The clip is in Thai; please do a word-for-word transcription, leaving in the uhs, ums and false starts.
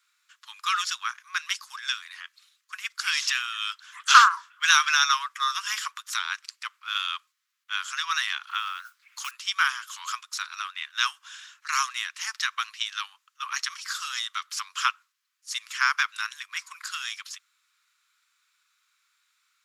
ผมก็รู้สึกว่ามันไม่คุ้นเลยนะฮะคุณทิพย์เคยเจอเวลาเวลาเราเราต้องให้คำปรึกษากับเอ่อเขาเรียกว่าอะไรอ่ะคนที่มาขอคำปรึกษาเราเนี่ยแล้วเราเนี่ยแทบจะบางทีเราเราอาจจะไม่เคยแบบสัมผัสสินค้าแบบนั้นหรือไม่คุ้นเคยกับ